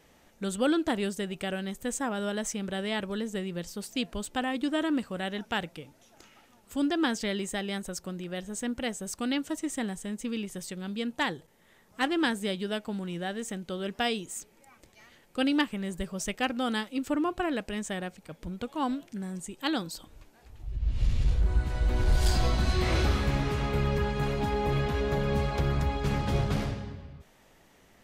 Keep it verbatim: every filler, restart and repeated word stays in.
Los voluntarios dedicaron este sábado a la siembra de árboles de diversos tipos para ayudar a mejorar el parque. Fundemás realiza alianzas con diversas empresas con énfasis en la sensibilización ambiental, además de ayuda a comunidades en todo el país. Con imágenes de José Cardona, informó para la prensa gráfica punto com Nancy Alonso.